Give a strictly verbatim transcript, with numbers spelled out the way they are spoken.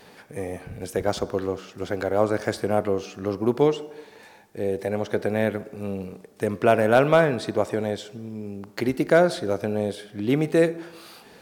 Eh, en este caso, pues los, los encargados de gestionar los, los grupos, eh, tenemos que tener, mm, templar el alma en situaciones mm, críticas, situaciones límite.